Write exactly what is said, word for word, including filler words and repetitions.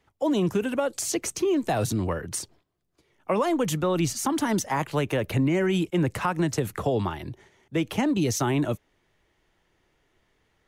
only included about sixteen thousand words. Our language abilities sometimes act like a canary in the cognitive coal mine. They can be a sign of